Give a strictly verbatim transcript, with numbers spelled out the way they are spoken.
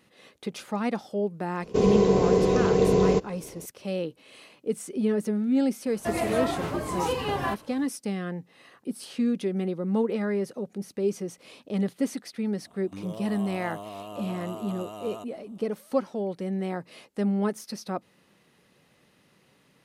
to try to hold back any more attacks by ISIS-K. It's, you know, it's a really serious situation because Afghanistan, it's huge in many remote areas, open spaces, and if this extremist group can get in there and, you know, it, get a foothold in there, then what's to stop